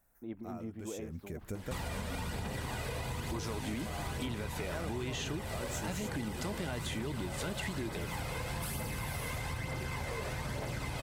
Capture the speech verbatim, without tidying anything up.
individuell so. Aujourd'hui, il va faire beau et chaud avec une température de vingt-huit degrés.